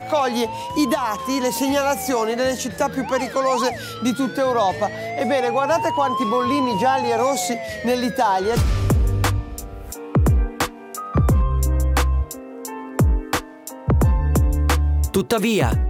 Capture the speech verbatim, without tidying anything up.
Raccoglie i dati, le segnalazioni delle città più pericolose di tutta Europa. Ebbene, guardate quanti bollini gialli e rossi nell'Italia. Tuttavia,